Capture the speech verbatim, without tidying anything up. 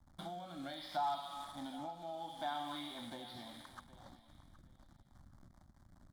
Born and raised up in a normal family in Beijing.